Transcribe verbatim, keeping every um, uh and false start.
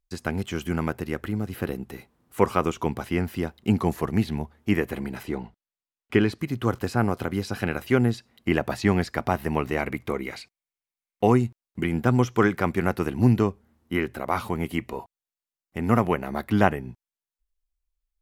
están hechos de una materia prima diferente, forjados con paciencia, inconformismo y determinación. Que el espíritu artesano atraviesa generaciones y la pasión es capaz de moldear victorias. Hoy brindamos por el campeonato del mundo y el trabajo en equipo. Enhorabuena, McLaren.